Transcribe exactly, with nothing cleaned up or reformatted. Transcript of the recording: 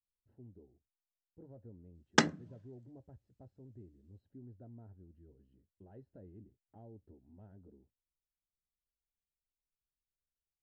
Fundou. Provavelmente você já viu alguma participação dele nos filmes da Marvel de hoje. Lá está ele, alto, magro.